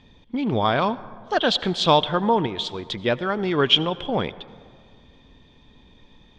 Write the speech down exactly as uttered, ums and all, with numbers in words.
Meanwhile, let us consult harmoniously together on the original point.